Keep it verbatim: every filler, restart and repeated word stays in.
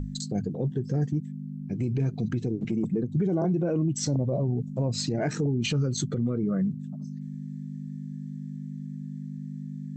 بتاعت الابل بتاعتي هجيب بيها الكمبيوتر الجديد، لان الكمبيوتر اللي عندي بقى له مية سنه بقى وخلاص، يعني اخره يشغل سوبر ماريو يعني.